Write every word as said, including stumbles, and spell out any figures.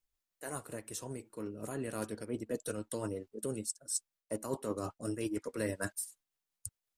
Tänak rääkis hommikul Ralli Raadioga veidi pettunud toonil ja tunnistas, et autoga on veidi probleeme.